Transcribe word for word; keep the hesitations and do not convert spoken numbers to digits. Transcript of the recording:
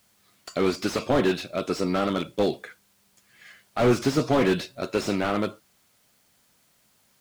I was disappointed at this inanimate bulk. I was disappointed at this inanimate